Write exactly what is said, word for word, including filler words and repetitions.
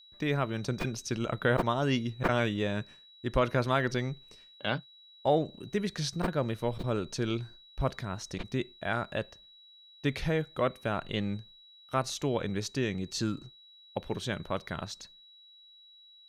Det har vi en tendens til at gøre meget i her i, uh, i podcast marketing. Ja. Og det vi skal snakke om i forhold til podcasting, det er, at det kan godt være en ret stor investering i tid at producere en podcast.